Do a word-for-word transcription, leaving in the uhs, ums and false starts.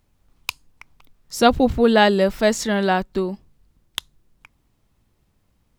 Seƒoƒo la le fesre la to.